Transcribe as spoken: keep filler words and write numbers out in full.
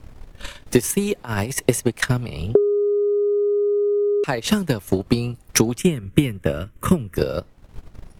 The sea ice is becoming 海上的浮冰逐渐变得空格。